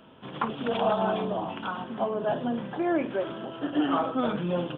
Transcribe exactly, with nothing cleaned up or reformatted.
Uh, oh, that one's very grateful.